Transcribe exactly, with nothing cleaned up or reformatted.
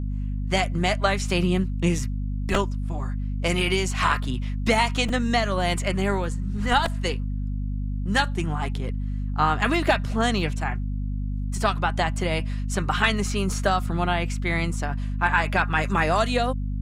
that MetLife Stadium is built for, and it is hockey. Back in the Meadowlands, and there was nothing, nothing like it. Um, and we've got plenty of time to talk about that today. Some behind-the-scenes stuff from what I experienced. Uh, I, I got my, my audio